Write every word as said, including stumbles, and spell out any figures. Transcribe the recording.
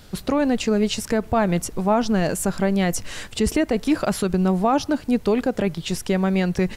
Устроена человеческая память, важное сохранять. В числе таких особенно важных не только трагические моменты.